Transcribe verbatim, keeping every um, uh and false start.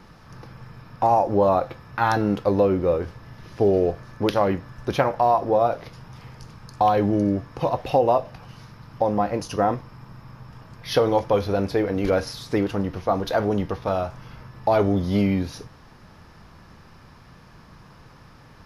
artwork and a logo for which I the channel artwork. I will put a poll up on my Instagram showing off both of them too, and you guys see which one you prefer, and whichever one you prefer I will use